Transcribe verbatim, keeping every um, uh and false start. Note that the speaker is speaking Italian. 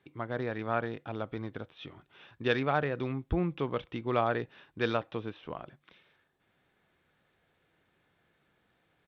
magari arrivare alla penetrazione, di arrivare ad un punto particolare dell'atto sessuale.